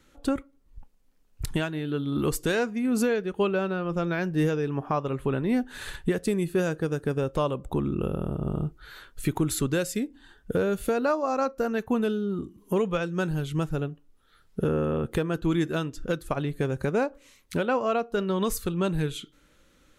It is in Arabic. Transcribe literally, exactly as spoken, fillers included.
يعني للأستاذ يزيد يقول أنا مثلا عندي هذه المحاضرة الفلانية يأتيني فيها كذا كذا طالب كل في كل سداسي، فلو أردت أن يكون ربع المنهج مثلا كما تريد أنت ادفع لي كذا كذا، لو أردت أنه نصف المنهج